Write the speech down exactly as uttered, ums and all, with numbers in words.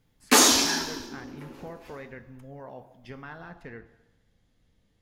She added and incorporated more of Jamala territory.